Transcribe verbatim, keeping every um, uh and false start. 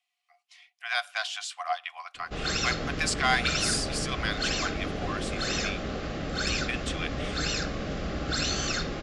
You know, that, that's just what I do all the time. But, but this guy, he's, he's still managing money, of course. He's really deep into it.